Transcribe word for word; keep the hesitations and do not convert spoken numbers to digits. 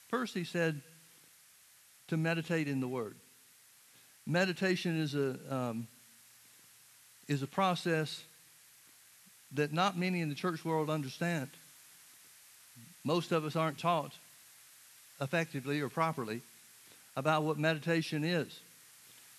First, he said to meditate in the Word. Meditation is a um, is a process that not many in the church world understand. Most of us aren't taught effectively or properly about what meditation is.